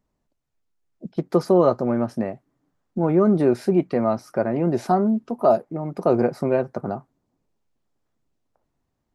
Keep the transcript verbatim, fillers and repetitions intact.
きっとそうだと思いますね。もうよんじゅう過ぎてますから、よんじゅうさんとかよんとかぐらい、そんぐらいだったかな。